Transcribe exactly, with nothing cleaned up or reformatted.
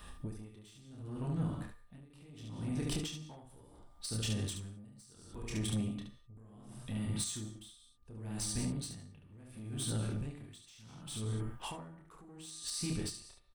with the addition of a little milk and occasionally the kitchen offal, such as remnants of butcher's meat, broth, and soups, the raspings and refuse of bakers' chops, or hard, coarse sea biscuit,